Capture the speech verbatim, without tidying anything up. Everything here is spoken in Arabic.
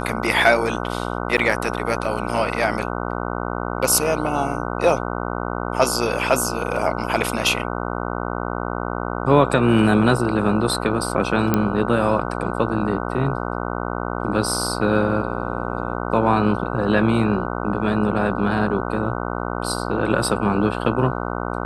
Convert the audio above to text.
كان بيحاول يرجع التدريبات او ان هو يعمل، بس يعني ما يلا حظ حظ ما حالفناش يعني. هو كان منزل ليفاندوسكي بس عشان يضيع وقت، كان فاضل دقيقتين بس. آه، طبعا لامين بما انه لاعب مهاري وكده، بس للأسف ما عندوش خبرة.